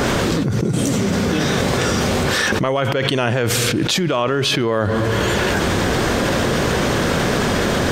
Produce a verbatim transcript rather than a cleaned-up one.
My wife Becky and I have two daughters who are